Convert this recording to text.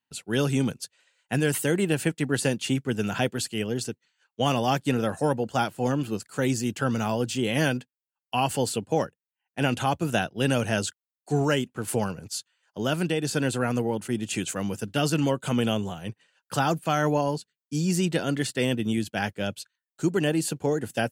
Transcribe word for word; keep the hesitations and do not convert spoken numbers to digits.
real humans. And they're thirty to fifty percent cheaper than the hyperscalers that want to lock you into their horrible platforms with crazy terminology and awful support. And on top of that, Linode has great performance. eleven data centers around the world for you to choose from, with a dozen more coming online. Cloud firewalls, easy to understand and use backups, Kubernetes support if that's